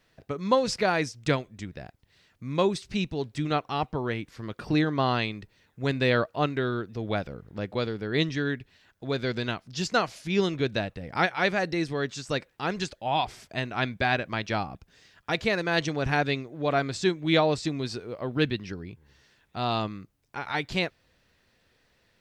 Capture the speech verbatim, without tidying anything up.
But most guys don't do that. Most people do not operate from a clear mind when they are under the weather, like whether they're injured, whether they're not just not feeling good that day. I, I've had days where it's just like I'm just off and I'm bad at my job. I can't imagine what having what I'm assuming we all assume was a, a rib injury. Um, I, I can't